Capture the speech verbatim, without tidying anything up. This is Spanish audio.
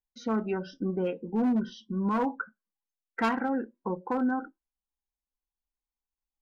episodios de Gunsmoke, Carroll O'Connor